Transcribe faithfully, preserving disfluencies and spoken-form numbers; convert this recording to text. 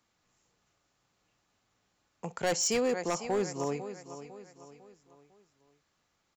красивый плохой злой